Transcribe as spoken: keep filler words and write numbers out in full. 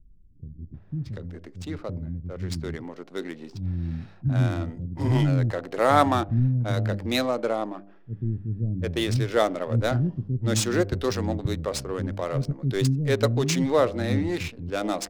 как детектив, одна и та же история может выглядеть э, как драма, э, как мелодрама. Это если жанрово, да? Но сюжеты тоже могут быть построены по-разному. То есть это очень важная вещь для нас,